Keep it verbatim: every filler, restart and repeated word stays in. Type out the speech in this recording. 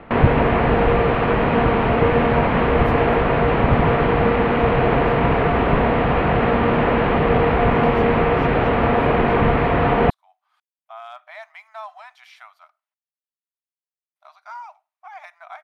Just shows up. I was like, oh, I had no, I